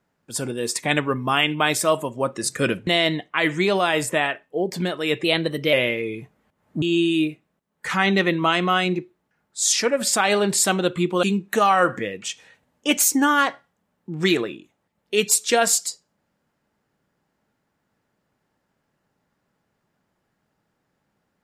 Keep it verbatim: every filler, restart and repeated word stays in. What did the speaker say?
episode of this to kind of remind myself of what this could have been. And I realized that ultimately, at the end of the day, we kind of, in my mind, should have silenced some of the people in garbage. It's not really. It's just...